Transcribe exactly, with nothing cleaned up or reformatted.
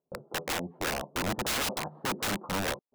的关系啊，我们只要把视同朋友